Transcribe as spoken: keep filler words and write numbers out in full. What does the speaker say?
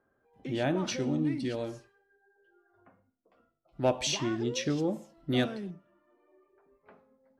Я ничего не делаю. Вообще ничего. Нет.